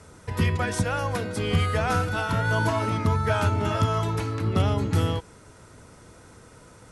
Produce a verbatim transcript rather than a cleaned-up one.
Que paixão antiga, não morre nunca não.